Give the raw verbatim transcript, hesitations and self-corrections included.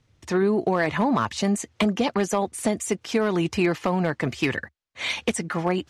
through or at home options, and get results sent securely to your phone or computer. It's a great